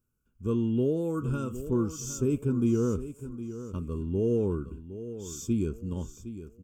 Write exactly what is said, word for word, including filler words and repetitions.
The Lord hath forsaken the earth, and the Lord seeth not.